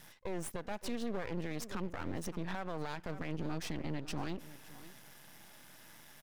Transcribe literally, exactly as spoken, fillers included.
is that that's usually where injuries come from, is if you have a lack of range of motion in a joint,